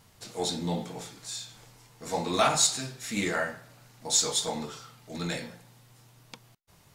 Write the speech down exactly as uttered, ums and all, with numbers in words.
was in non-profit, waarvan de laatste vier jaar als zelfstandig ondernemer.